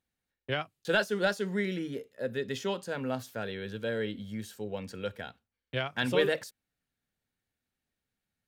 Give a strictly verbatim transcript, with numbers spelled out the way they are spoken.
Yeah. So that's a that's a really uh, the, the short term lust value is a very useful one to look at. Yeah. And so with X.